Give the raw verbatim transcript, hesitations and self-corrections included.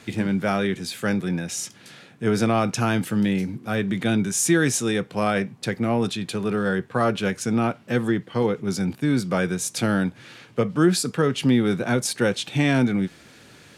him and valued his friendliness. It was an odd time for me. I had begun to seriously apply technology to literary projects, and not every poet was enthused by this turn. But Bruce approached me with outstretched hand, and we